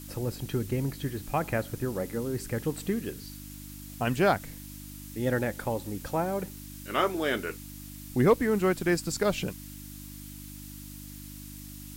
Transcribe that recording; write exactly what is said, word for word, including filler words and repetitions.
to listen to a Gaming Stooges podcast with your regularly scheduled Stooges. I'm Jack. The internet calls me Cloud. And I'm Landon. We hope you enjoyed today's discussion.